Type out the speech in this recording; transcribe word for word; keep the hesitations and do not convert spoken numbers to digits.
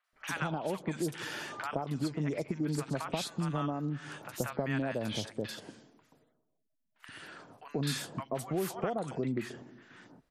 keiner Ausdruck ist, Graben dürfen in die Ecke gehen, müssen was quatschen, sondern dass da mehr dahinter steckt. Und obwohl vordergründig